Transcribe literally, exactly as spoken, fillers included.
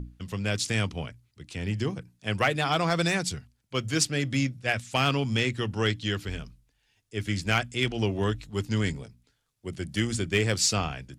and from that standpoint. But can he do it? And right now, I don't have an answer. But this may be that final make-or-break year for him. If he's not able to work with New England, with the dudes that they have signed, the